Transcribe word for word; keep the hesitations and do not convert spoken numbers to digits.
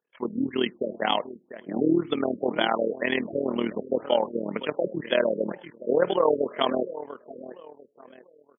what usually sets out is that you lose the mental battle and in turn lose the football game. But just like you said, Evan, we're able to overcome it.